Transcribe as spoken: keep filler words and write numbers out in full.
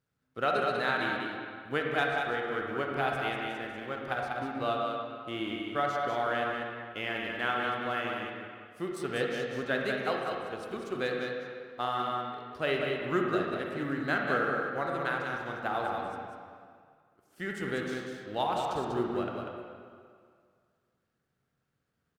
But other than that, he went past Draper, he went past Anderson, he went past Kudla, he crushed Garin, and now he's playing Fucsovic, which I think helps him, because Fucsovic um, played Rublev. And if you remember, one of the Masters one thousand, Fucsovic lost to Rublev.